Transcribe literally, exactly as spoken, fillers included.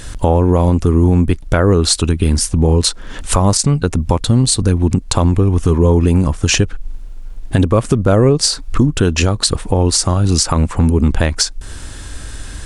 All around the room big barrels stood against the walls, fastened at the bottom so they wouldn't tumble with the rolling of the ship. And above the barrels, pewter jugs of all sizes hung from wooden pegs.